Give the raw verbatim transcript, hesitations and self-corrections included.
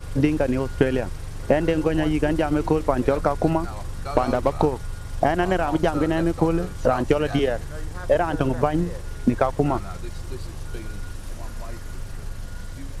dinka ni Australia ende ngonya yigan jame kol panchol kakuma panda bako ena ne ram jam gene ne kol ranchol dier era antong bany ni kakuma